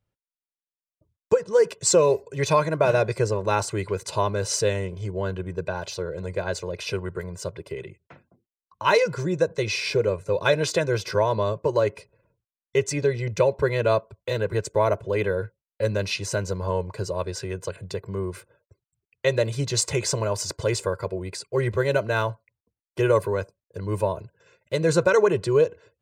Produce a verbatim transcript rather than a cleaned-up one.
But like, so you're talking about that because of last week with Thomas saying he wanted to be the Bachelor, and the guys are like, should we bring this up to Katie? I agree that they should have, though. I understand there's drama, but like, it's either you don't bring it up and it gets brought up later, and then she sends him home because obviously it's like a dick move, and then he just takes someone else's place for a couple weeks, or you bring it up now, get it over with, and move on. And there's a better way to do it.